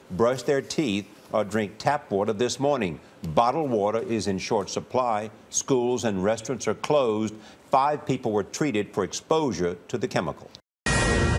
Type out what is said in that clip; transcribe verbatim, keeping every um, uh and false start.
brush their teeth, or drink tap water this morning. Bottled water is in short supply. Schools and restaurants are closed. Five people were treated for exposure to the chemical.